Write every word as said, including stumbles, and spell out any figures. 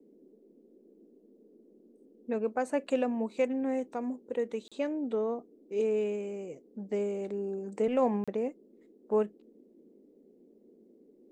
Lo que pasa es que las mujeres nos estamos protegiendo eh, del, del hombre, porque